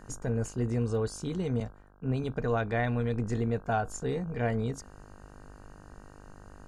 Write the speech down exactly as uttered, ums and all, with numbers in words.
пристально следим за усилиями, ныне прилагаемыми к делимитации границ